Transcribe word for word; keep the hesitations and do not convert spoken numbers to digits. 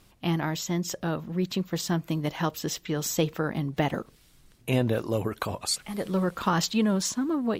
and our sense of reaching for something that helps us feel safer and better. And at lower cost. And at lower cost. You know, some of what